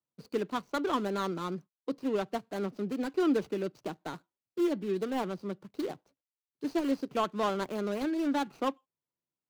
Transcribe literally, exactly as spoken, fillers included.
skulle passa bra med en annan och tror att detta är något som dina kunder skulle uppskatta. Erbjud dem även som ett paket. Du säljer såklart varorna en och en i en webbshop